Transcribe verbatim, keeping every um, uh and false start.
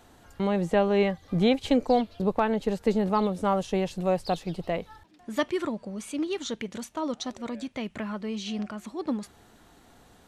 Ми взяли дівчинку. Буквально через тиждень-два ми знали, що є ще двоє старших дітей. За півроку у сім'ї вже підростало четверо дітей, пригадує жінка. Згодом